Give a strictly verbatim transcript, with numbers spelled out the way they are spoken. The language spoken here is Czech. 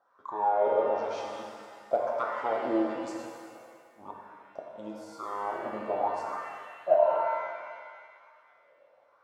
jako řeší, pak tak i jistí. Tak nic umí pomoct.